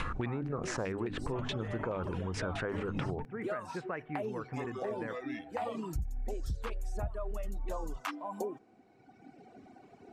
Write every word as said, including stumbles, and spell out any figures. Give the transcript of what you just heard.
We need not say which portion of the garden was her favourite walk. Three friends, just like you, who are committed to their...